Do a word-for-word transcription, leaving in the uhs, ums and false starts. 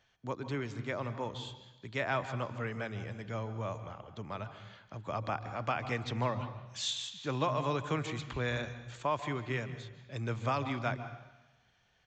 what they do is they get on a bus, they get out for not very many, and they go, well, no, it doesn't matter. I've got a bat, a bat again tomorrow. A lot of other countries play far fewer games, and they value that